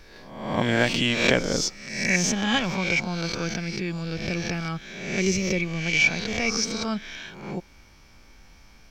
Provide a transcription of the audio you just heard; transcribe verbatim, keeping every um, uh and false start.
ami neki kedvez. Ez nagyon fontos mondat volt, amit ő mondott el utána, vagy az interjúban, vagy a sajtótájékoztatón,